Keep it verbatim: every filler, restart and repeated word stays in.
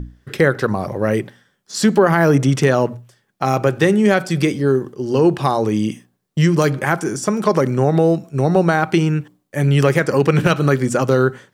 character model, right? Super highly detailed. Uh, but then you have to get your low poly. You like have to something called like normal normal mapping, and you like have to open it up in like these other